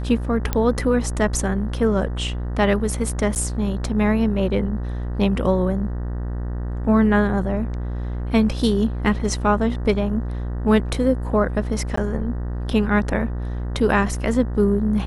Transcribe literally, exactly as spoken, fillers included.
She foretold to her stepson, Kilhuch, that it was his destiny to marry a maiden named Olwen, or none other, and he, at his father's bidding, went to the court of his cousin, King Arthur, to ask as a boon the